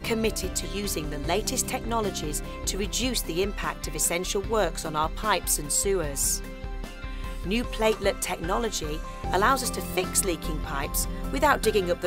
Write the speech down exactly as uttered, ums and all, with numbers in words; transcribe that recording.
committed to using the latest technologies to reduce the impact of essential works on our pipes and sewers. New platelet technology allows us to fix leaking pipes without digging up the